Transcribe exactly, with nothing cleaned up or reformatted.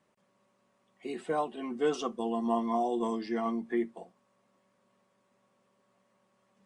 He felt invisible among all those young people.